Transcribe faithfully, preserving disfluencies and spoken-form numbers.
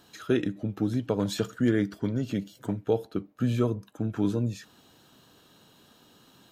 discret est composé par un circuit électronique qui comporte plusieurs composants discrets.